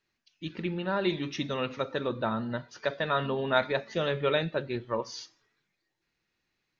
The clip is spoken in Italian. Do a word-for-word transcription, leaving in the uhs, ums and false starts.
I criminali gli uccidono il fratello Dan, scatenando una reazione violenta di Ross.